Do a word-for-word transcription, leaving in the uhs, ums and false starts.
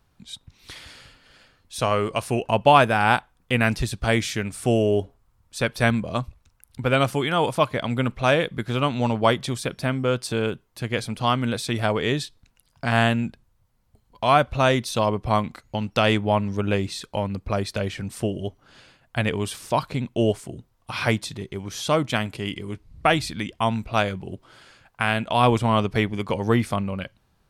So I thought I'll buy that in anticipation for September. But then I thought, you know what, fuck it, I'm going to play it because I don't want to wait till September to, to get some time and let's see how it is. And I played Cyberpunk on day one release on the PlayStation four and it was fucking awful. I hated it. It was so janky. It was basically unplayable. And I was one of the people that got a refund on it.